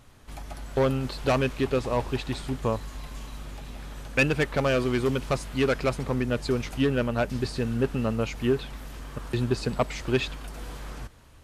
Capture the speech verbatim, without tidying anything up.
Und damit geht das auch richtig super. Im Endeffekt kann man ja sowieso mit fast jeder Klassenkombination spielen, wenn man halt ein bisschen miteinander spielt. Sich ein bisschen abspricht.